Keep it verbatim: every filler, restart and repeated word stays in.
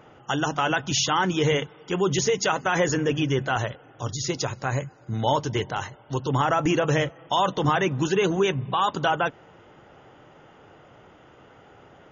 अल्लाह ताला की शान यह है कि वो जिसे चाहता है जिंदगी देता है और जिसे चाहता है मौत देता है। वो तुम्हारा भी रब है और तुम्हारे गुजरे हुए बाप दादा